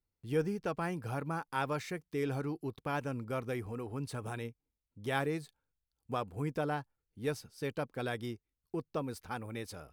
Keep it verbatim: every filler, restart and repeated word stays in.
यदि तपाईँ घरमा आवश्यक तेलहरू उत्पादन गर्दै हुनुहुन्छ भने ग्यारेज वा भुइँतला यस सेटअपका लागि उत्तम स्थान हुनेछ।